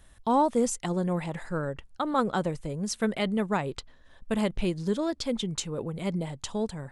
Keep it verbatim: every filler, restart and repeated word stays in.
All this Eleanor had heard, among other things, from Edna Wright, but had paid little attention to it when Edna had told her.